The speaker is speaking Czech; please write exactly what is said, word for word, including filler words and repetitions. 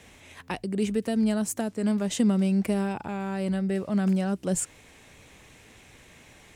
A když by tam měla stát jenom vaše maminka a jenom by ona měla tlesk